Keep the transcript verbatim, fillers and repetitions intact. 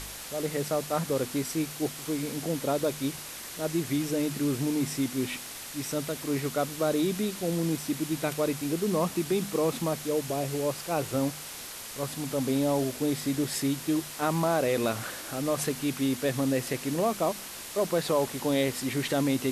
Vale ressaltar, Dora, que esse corpo foi encontrado aqui na divisa entre os municípios de Santa Cruz do Capibaribe com o município de Itaquaritinga do Norte, bem próximo aqui ao bairro Oscarzão, próximo também ao conhecido sítio Amarela. A nossa equipe permanece aqui no local. Para o pessoal que conhece justamente